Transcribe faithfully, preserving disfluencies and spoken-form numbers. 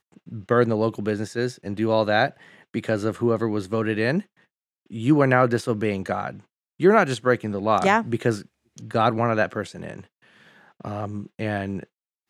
burn the local businesses and do all that because of whoever was voted in, you are now disobeying God. You're not just breaking the law yeah. because God wanted that person in. Um, and